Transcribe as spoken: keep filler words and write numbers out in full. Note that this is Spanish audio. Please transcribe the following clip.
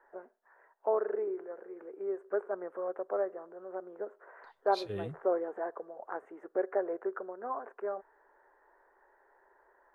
Horrible, horrible. Y después también fue otra por allá donde unos amigos, la misma Sí. historia, o sea, como así súper caleto y como, no, es que vamos